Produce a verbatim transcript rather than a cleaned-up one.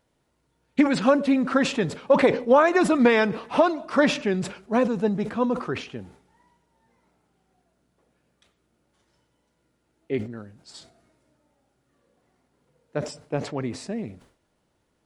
He was hunting Christians. Okay, why does a man hunt Christians rather than become a Christian? Ignorance. That's, that's what he's saying.